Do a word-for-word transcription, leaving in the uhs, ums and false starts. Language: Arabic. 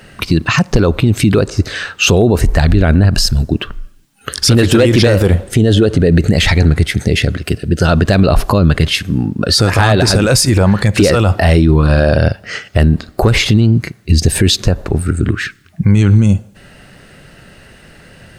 كتير، حتى لو كان في دلوقتي صعوبه في التعبير عنها بس موجوده. في ناس دلوقتي بقى في ناس دلوقتي بقى بتناقش حاجات ما كانتش بتناقشها قبل كده، بتعمل افكار ما كانتش استحاله، تسال اسئله ما كانت تسالها. ايوه and questioning is the first step of revolution. مية بالمية